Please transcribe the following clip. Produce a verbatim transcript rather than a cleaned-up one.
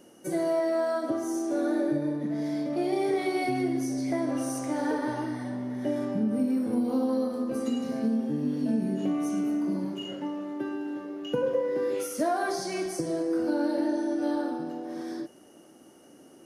Tell the sun in its jealous sky, we walked in fields of gold. So she took her